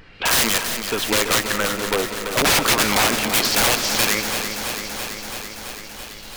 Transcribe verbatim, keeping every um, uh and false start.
Hang it, says Wake argument. A walk in mind can be self-setting.